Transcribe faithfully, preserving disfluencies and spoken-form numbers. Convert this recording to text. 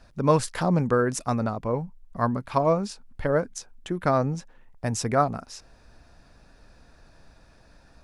The most common birds on the Napo are macaws, parrots, toucans, and ciganas.